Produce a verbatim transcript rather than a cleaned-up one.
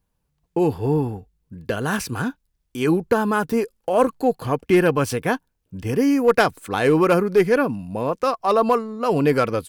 ओहो! डलासमा एउटामाथि अर्को खप्टिएर बसेका धेरैवटा फ्लाइओभरहरू देखेर म त अलमल्ल हुने गर्दछु।